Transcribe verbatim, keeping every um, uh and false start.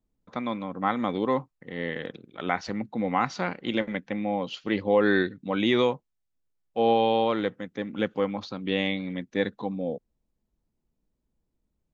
plátano normal, maduro, eh, la hacemos como masa y le metemos frijol molido o le, metem- le podemos también meter como